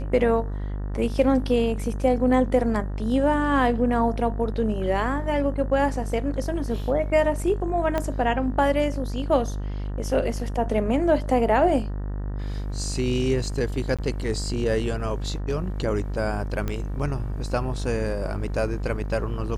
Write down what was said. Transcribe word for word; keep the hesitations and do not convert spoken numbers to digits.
pero ¿te dijeron que existía alguna alternativa, alguna otra oportunidad de algo que puedas hacer? Eso no se puede quedar así. ¿Cómo van a separar a un padre de sus hijos? Eso, eso está tremendo, está grave. Sí, este, fíjate que sí hay una opción que ahorita trami bueno, estamos eh, a mitad de tramitar unos